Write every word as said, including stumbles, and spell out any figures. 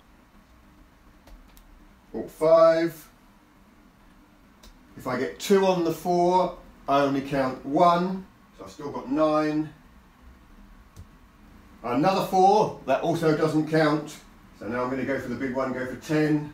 or five. If I get two on the four, I only count one, so I've still got nine. Another four, that also doesn't count. So now I'm going to go for the big one, go for ten.